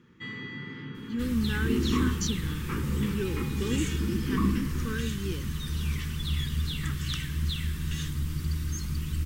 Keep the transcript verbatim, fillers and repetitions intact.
You'll marry Fatima. You'll both be happy for a year.